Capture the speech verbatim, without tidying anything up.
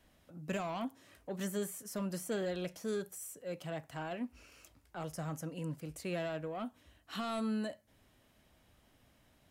bra. Och precis som du säger, Lakeiths karaktär, alltså han som infiltrerar då, han